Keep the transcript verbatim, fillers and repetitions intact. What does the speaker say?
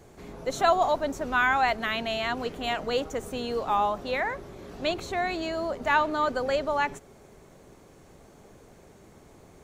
The show will open tomorrow at nine A M We can't wait to see you all here. Make sure you download the Label X